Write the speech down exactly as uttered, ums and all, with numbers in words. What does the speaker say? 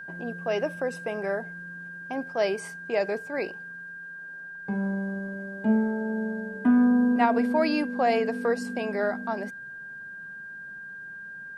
and you play the first finger and place the other three. Now before you play the first finger on the